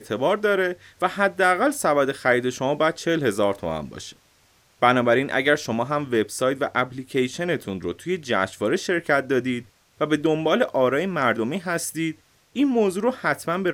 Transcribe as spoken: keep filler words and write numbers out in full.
اعتبار داره و حداقل سبد خرید شما باید چهل هزار تومان باشه. بنابراین اگر شما هم وبسایت و اپلیکیشنتون رو توی جشنواره شرکت دادید و به دنبال آرای مردمی هستید، این موضوع رو حتما به